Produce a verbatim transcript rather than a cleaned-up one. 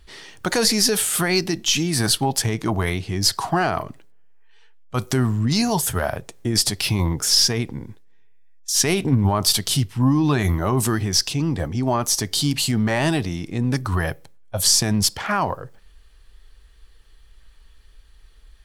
because he's afraid that Jesus will take away his crown. But the real threat is to King Satan. Satan wants to keep ruling over his kingdom. He wants to keep humanity in the grip of sin's power.